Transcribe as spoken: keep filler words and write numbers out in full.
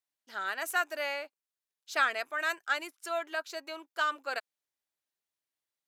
ल्हान आसात रे, शाणेपणान आनी चड लक्ष दिवन काम करात.